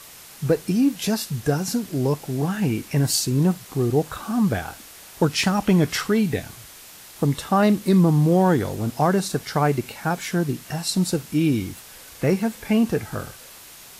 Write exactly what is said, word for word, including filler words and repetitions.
But Eve just doesn't look right in a scene of brutal combat, or chopping a tree down. From time immemorial, when artists have tried to capture the essence of Eve, they have painted her